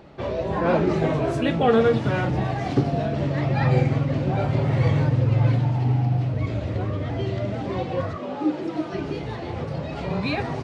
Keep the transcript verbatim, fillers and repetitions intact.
Slip on his pants.